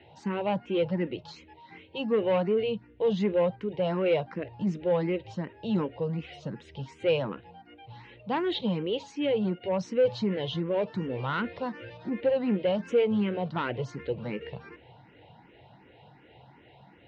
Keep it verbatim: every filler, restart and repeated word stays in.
Savatije Grbić i govorili o životu devojaka iz Boljevca i okolnih srpskih sela. Današnja emisija je posvećena životu momaka u prvim decenijama dvadesetog veka.